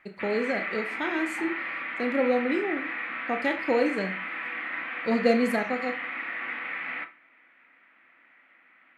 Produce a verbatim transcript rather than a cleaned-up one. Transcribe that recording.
Qualquer coisa eu faço, sem problema nenhum. Qualquer coisa, organizar qualquer